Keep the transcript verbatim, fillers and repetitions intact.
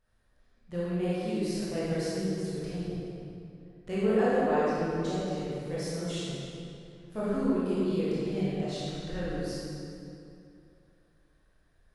though we make use of diverse means to attain it. They would otherwise be rejected with first motion, for who would give ear to him that should propose